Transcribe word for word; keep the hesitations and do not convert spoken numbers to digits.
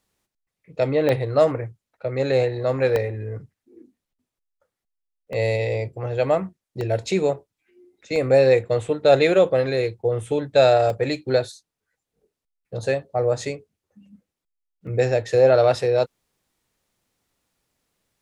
Cámbiale el nombre. Cámbiale el nombre del, eh, ¿cómo se llama? Del archivo. Sí, en vez de consulta libro, ponerle consulta películas. No sé, algo así. En vez de acceder a la base de datos.